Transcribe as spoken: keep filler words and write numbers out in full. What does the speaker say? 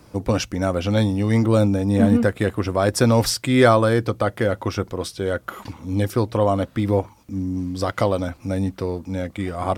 úplne špinavé, že není New England, není mm-hmm. ani taký akože vajcenovský, ale je to také akože proste jak nefiltrované pivo m, zakalené. Není to nejaký hard